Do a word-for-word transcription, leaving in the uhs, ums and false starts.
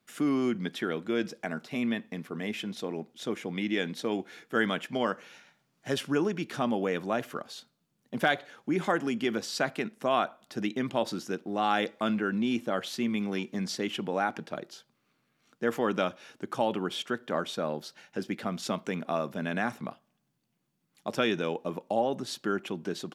food, material goods, entertainment, information, social, social media, and so very much more, has really become a way of life for us. In fact, we hardly give a second thought to the impulses that lie underneath our seemingly insatiable appetites. Therefore, the, the call to restrict ourselves has become something of an anathema. I'll tell you, though, of all the spiritual disciplines